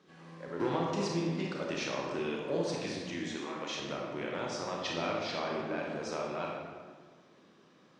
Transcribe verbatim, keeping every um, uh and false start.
Romantizmin ilk ateşi aldığı on sekizinci yüzyılın başından bu yana sanatçılar, şairler, yazarlar